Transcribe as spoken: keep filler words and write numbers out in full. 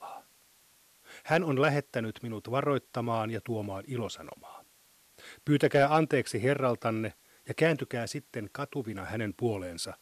Jumalaa. Hän on lähettänyt minut varoittamaan ja tuomaan ilosanomaa. Pyytäkää anteeksi herraltanne ja kääntykää sitten katuvina hänen puoleensa